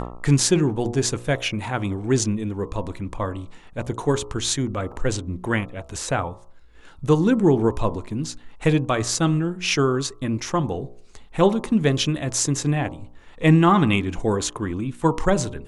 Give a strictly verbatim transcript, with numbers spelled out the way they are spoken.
considerable disaffection having arisen in the Republican Party at the course pursued by President Grant at the South, the Liberal Republicans, headed by Sumner, Schurz, and Trumbull, held a convention at Cincinnati and nominated Horace Greeley for president.